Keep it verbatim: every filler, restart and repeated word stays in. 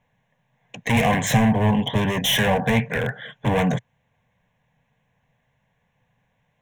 The ensemble included Cheryl Baker, who won the